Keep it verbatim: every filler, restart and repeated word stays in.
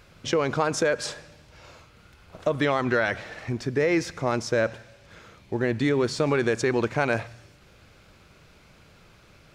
showing concepts of the arm drag. In today's concept, we're going to deal with somebody that's able to kind of